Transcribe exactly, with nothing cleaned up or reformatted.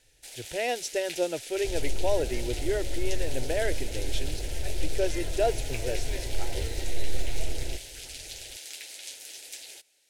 Japan stands on a footing of equality with European and American nations because it does possess this power.